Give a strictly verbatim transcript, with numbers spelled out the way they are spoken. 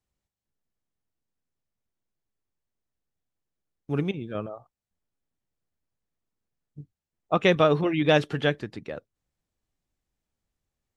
What do you mean you don't know? Okay, but who are you guys projected to get?